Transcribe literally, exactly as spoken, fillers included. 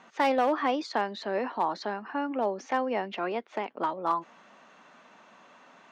細佬喺上水河上鄉路收養咗一隻流浪